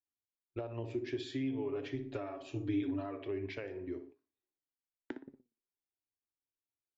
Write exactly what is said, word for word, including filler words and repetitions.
L'anno successivo la città subì un altro incendio.